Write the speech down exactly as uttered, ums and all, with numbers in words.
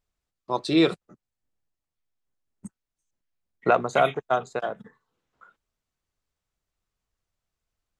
خطير. لا، ما سألتش عن سعر.